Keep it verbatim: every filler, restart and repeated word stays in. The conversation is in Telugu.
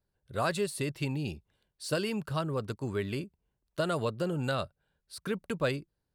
రాజేష్ సేథీని సలీం ఖాన్ వద్దకు వెళ్లి, తన వద్దనున్న స్క్రిప్ట్ పై.